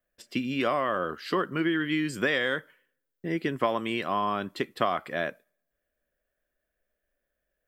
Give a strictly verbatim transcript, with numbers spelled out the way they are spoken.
S T E R, short movie reviews there. You can follow me on TikTok at